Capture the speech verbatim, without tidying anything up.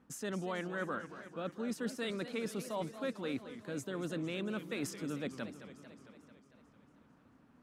Assiniboine River. But police are saying the case was solved quickly because there was a name and a face to the victim.